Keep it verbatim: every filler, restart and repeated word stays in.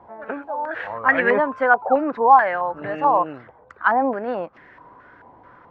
아니 왜냐면 제가 곰 좋아해요. 그래서 음. 아는 분이